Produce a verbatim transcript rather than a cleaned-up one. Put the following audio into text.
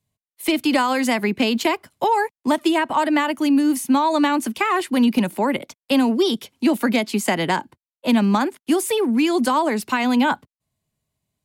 fifty dollars every paycheck, or let the app automatically move small amounts of cash when you can afford it. In a week, you'll forget you set it up. In a month, you'll see real dollars piling up.